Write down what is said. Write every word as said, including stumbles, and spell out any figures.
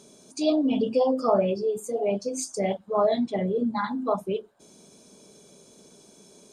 Christian Medical College is a registered, voluntary, non-profit